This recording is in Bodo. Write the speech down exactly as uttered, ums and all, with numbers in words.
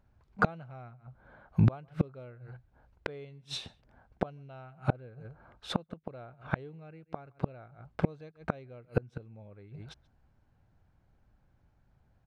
कान्हा, बांधवगढ़, पेंच, पन्ना आरो सतपुड़ा हायुङारि पार्कफोरा प्रजेक्ट टाइगार ओनसोल महरै